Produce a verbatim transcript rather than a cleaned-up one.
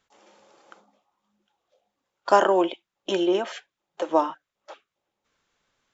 король и лев два